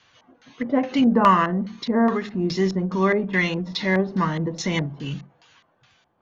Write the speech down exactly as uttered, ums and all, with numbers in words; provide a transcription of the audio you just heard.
Protecting Dawn, Tara refuses and Glory drains Tara's mind of sanity.